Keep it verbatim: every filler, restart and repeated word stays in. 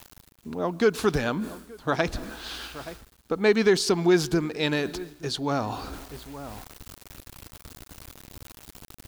Well, good for them, right? But maybe there's some wisdom in it as well.